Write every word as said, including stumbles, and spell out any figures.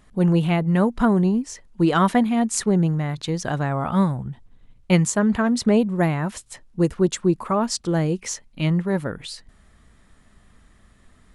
When we had no ponies, we often had swimming matches of our own, and sometimes made rafts with which we crossed lakes and rivers.